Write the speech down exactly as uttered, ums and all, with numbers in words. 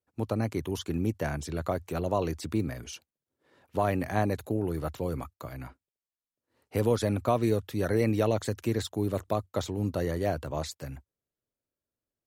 mutta näki tuskin mitään, sillä kaikkialla vallitsi pimeys. Vain äänet kuuluivat voimakkaina. Hevosen kaviot ja reen jalakset kirskuivat pakkaslunta ja jäätä vasten.